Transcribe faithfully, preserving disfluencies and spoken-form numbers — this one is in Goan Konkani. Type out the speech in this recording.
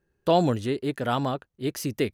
तो म्हणजे एक रामाक, एक सीतेक.